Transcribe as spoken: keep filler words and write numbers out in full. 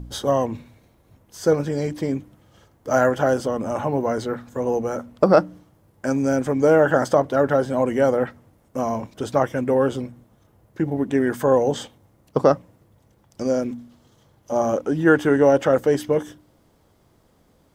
um, seventeen, eighteen, I advertised on uh, HomeAdvisor for a little bit. Okay. And then from there, I kind of stopped advertising altogether, um, just knocking on doors, and people would give me referrals. Okay. And then uh, a year or two ago, I tried Facebook.